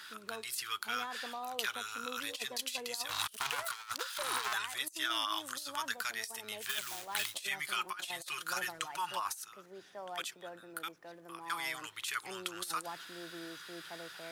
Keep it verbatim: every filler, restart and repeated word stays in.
Conditiva que, chiar recent citise în Elveția au vrut să vadă care este nivelul glicemic al pacienților care după masă, după ce mănâncă, aveau ei un obicei acolo într-un sat,